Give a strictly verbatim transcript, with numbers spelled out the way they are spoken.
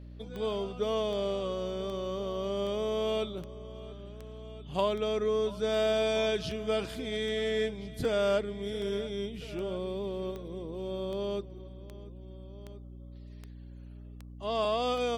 گودال حالا روزش وخیم تر می شد. آه